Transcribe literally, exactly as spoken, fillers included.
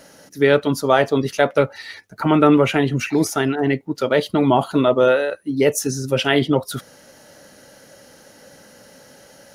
wird und so weiter. Und ich glaube, da, da kann man dann wahrscheinlich am Schluss ein, eine gute Rechnung machen, aber jetzt ist es wahrscheinlich noch zu